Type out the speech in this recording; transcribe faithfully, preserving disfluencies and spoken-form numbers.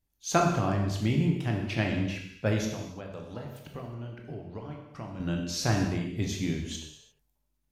Sometimes meaning can change based on whether left prominent or right prominent sandhi is used.